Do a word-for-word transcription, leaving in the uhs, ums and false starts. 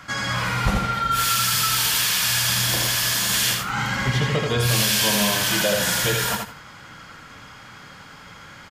We should put this one in for more, see that fit.